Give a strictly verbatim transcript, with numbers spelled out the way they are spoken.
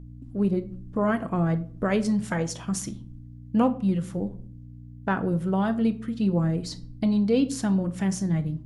with a bright-eyed, brazen-faced hussy. Not beautiful, but with lively, pretty ways, and indeed somewhat fascinating.